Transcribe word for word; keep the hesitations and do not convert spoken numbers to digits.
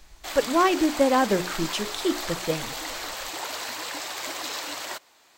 But why did that other creature keep the thing?